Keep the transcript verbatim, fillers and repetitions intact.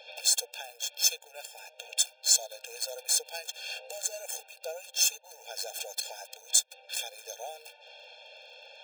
بیست و پنج چگونه خواهد بود؟ سال دو هزار و بیست و پنج بازار خوبی برای چه گروه از افراد خواهد بود؟ خریداران،